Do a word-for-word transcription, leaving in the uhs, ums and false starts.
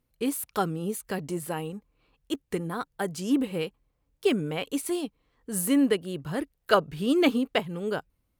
اس قمیص کا ڈیزائن اتنا عجیب ہے کہ میں اسے زندگی بھر کبھی نہیں پہنوں گا۔